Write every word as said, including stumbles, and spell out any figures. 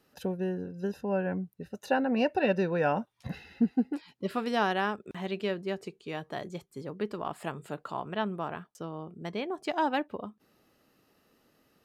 Jag tror vi, vi, får, vi får träna mer på det, du och jag. Det får vi göra. Herregud, jag tycker ju att det är jättejobbigt att vara framför kameran bara. Så, men det är något jag övar på.